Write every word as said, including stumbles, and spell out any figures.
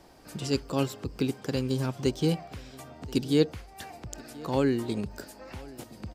जैसे कॉल्स पर क्लिक करेंगे, यहाँ पर देखिए क्रिएट कॉल लिंक,